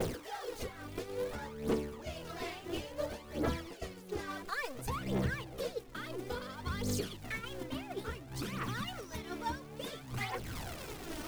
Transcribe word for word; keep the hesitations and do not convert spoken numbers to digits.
Teddy. I'm Pete. I'm Bob. I'm Mary. I'm Jack. I'm Little Bo Peep.